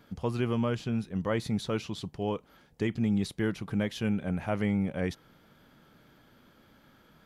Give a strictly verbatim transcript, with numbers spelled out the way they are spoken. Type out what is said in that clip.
Positive emotions, embracing social support, deepening your spiritual connection, and having a